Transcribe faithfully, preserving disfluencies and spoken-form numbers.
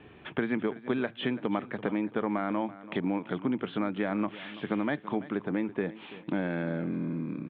Per esempio, quell'accento marcatamente romano che, mo- che alcuni personaggi hanno, secondo me è completamente ehm,